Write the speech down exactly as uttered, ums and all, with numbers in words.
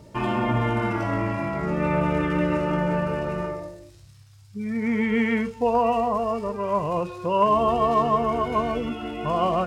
Y podrás